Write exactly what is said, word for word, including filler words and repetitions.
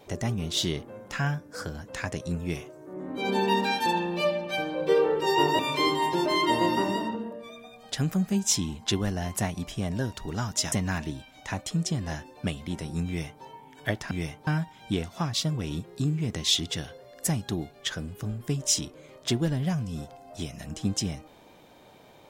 的单元是他和他的音乐。乘风飞起，只为了在一片乐土落脚，在那里他听见了美丽的音乐，而他他也化身为音乐的使者，再度乘风飞起，只为了让你也能听见。